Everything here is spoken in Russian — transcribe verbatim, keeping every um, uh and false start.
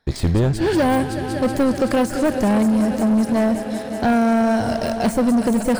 Тебе? Ну да, это вот как раз хватание, там, не знаю, а, особенно когда тебя